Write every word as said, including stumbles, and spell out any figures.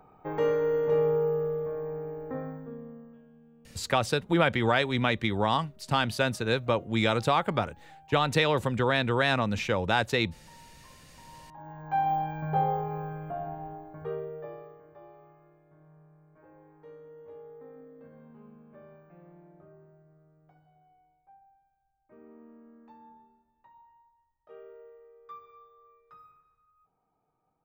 Discuss it. We might be right. We might be wrong. It's time sensitive, but we got to talk about it. John Taylor from Duran Duran on the show. That's a...